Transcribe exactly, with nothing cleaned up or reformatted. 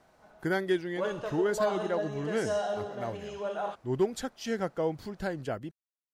그 단계 중에는 교회 사역이라고 부르는 아, 나오네요. 노동 착취에 가까운 풀타임 잡이